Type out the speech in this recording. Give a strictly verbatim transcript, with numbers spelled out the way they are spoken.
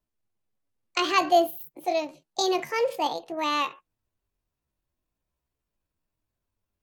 I had this sort of inner conflict where